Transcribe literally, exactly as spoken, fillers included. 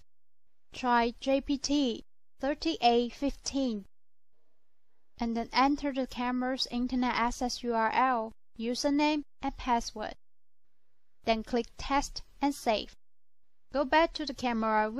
Try J P T three eight one five and then enter the camera's Internet access U R L, username, and password. Then click Test and Save. Go back to the camera